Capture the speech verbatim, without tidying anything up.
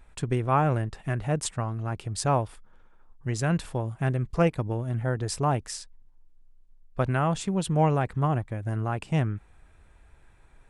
to be violent and headstrong like himself, resentful and implacable in her dislikes. But now she was more like Monica than like him.